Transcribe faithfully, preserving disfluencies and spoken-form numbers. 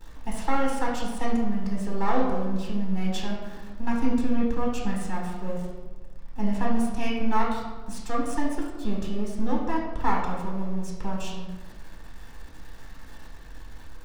As far as such a sentiment is allowable in human nature, nothing to reproach myself with. And if I mistake not, a strong sense of duty is no bad part of a woman's portion.